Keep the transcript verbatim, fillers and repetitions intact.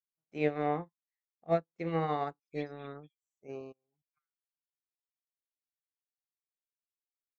Ottimo, ottimo, ottimo. Sì.